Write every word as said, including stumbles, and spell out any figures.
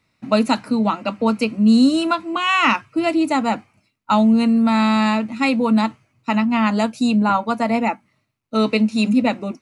บริษัทคือหวังกับพรอเจกต์นี้มาก ๆ เพื่อที่จะแบบเอาเงินมาให้โบนัสพนักงาน แล้วทีมเราก็จะได้แบบ เออ เป็นทีมที่แบบโดน